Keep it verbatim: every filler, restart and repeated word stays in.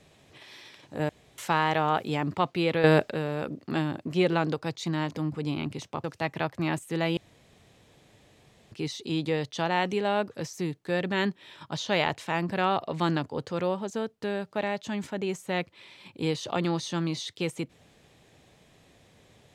fára ilyen papír ö, ö, girlandokat csináltunk, hogy ilyen kis papot szokták rakni a szülei, és így ö, családilag, ö, szűk körben a saját fánkra vannak otthonról hozott ö, karácsonyfadíszek, és anyósom is készít